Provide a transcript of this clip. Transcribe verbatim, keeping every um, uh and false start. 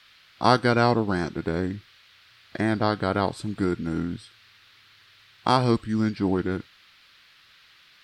I got out a rant today, and I got out some good news. I hope you enjoyed it.